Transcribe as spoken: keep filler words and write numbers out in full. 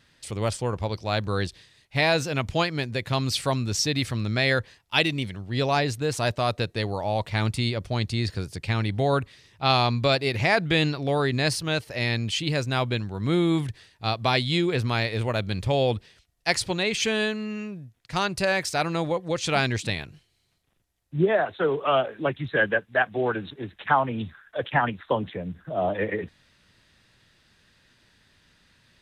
for the West Florida Public Libraries has an appointment that comes from the city, from the mayor. I didn't even realize this. I thought that they were all county appointees because it's a county board. Um, but it had been Lori Nesmith, and she has now been removed uh, by you, is my is what I've been told. Explanation, context, I don't know. What, what should I understand? Yeah, so uh, like you said, that, that board is, is county a county function. Uh, it,